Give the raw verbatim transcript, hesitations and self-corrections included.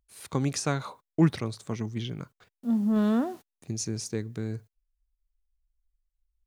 w komiksach Ultron stworzył Visiona. Mhm. Więc jest jakby